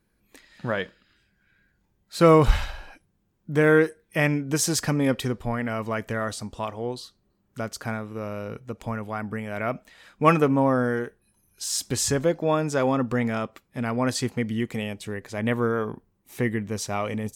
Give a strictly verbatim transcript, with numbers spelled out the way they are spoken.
Right. So there, and this is coming up to the point of like, there are some plot holes. That's kind of the, the point of why I'm bringing that up. One of the more specific ones I want to bring up, and I want to see if maybe you can answer it, because I never figured this out, and it